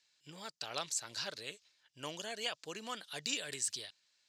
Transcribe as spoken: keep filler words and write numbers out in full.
ᱱᱚᱶᱟ ᱛᱟᱲᱟᱢ ᱥᱟᱸᱜᱷᱟᱨ ᱨᱮ ᱱᱚᱝᱨᱟ ᱨᱮᱭᱟᱜ ᱯᱚᱨᱤᱢᱟᱱ ᱟᱹᱰᱤ ᱟᱹᱲᱤᱥ ᱜᱮᱭᱟ ᱾